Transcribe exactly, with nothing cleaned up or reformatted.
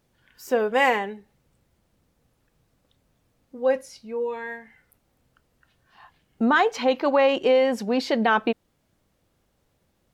So then, what's your... My takeaway is we should not be